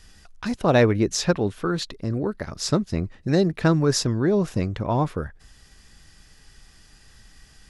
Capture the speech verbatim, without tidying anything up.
I thought I would get settled first and work out something, and then come with some real thing to offer.